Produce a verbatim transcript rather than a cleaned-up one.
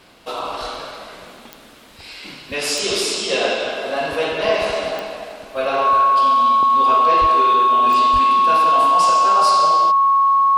Merci aussi à la nouvelle mère, voilà, qui nous rappelle qu'on ne vit plus tout à fait en France à Tarascon.